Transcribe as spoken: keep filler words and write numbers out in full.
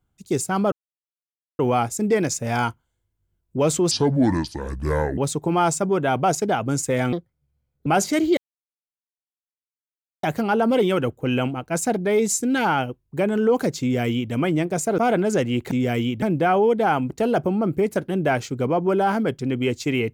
suke samarwa sun daina saya, wasu saboda tsada, wasu kuma saboda ba su da abin sayan. Masu sharhi akan al'amuran yau da kullum a ƙasar dai suna ganin lokaci yayi da manyan ƙasar fara nazari kan yayi don dawo da tallafin man fetur ɗin da shugaba Bola Ahmed Tinubu ya cire.